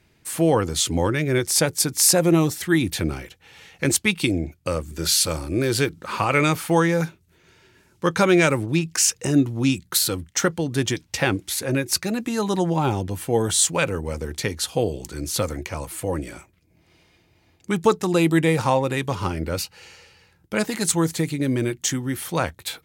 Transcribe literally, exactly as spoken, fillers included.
four this morning, and it sets at seven oh three tonight. And speaking of the sun, is it hot enough for you? We're coming out of weeks and weeks of triple-digit temps, and it's going to be a little while before sweater weather takes hold in Southern California. We've put the Labor Day holiday behind us, but I think it's worth taking a minute to reflect